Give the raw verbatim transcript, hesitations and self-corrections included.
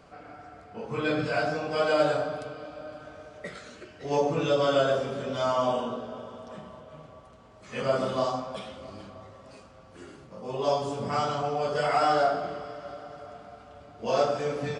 وكل بدعة ضلالة وكل ضلالة في النار. عباد الله، يقول الله سبحانه وتعالى: وأذن في